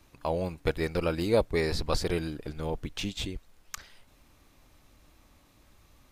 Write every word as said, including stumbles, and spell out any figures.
aún perdiendo la liga, pues va a ser el, el nuevo Pichichi.